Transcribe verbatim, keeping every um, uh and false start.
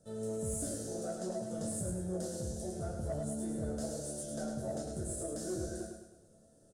On accorde un seul nom, on avance et avance, il avance de son nœud.